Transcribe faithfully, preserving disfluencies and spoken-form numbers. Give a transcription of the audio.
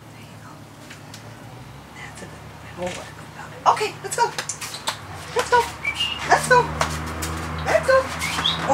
There you go. That's a good boy. We'll work about it. Okay, let's go. Let's go. Let's go. Let's go.